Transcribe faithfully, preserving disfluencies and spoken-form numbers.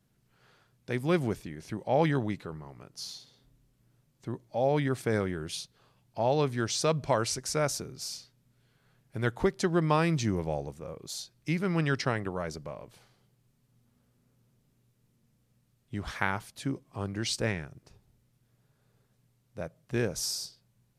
They've lived with you through all your weaker moments, through all your failures, all of your subpar successes. And they're quick to remind you of all of those, even when you're trying to rise above. You have to understand that this